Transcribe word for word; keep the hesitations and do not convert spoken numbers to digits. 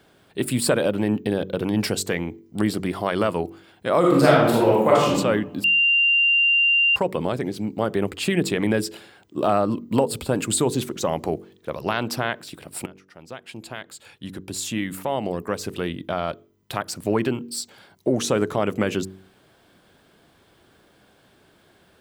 If you set it at an in, in a, at an interesting, reasonably high level, it opens out to a lot of questions. So it's a problem. I think this might be an opportunity. I mean, there's uh, lots of potential sources. For example, you could have a land tax, you could have financial transaction tax, you could pursue far more aggressively uh, tax avoidance, also the kind of measures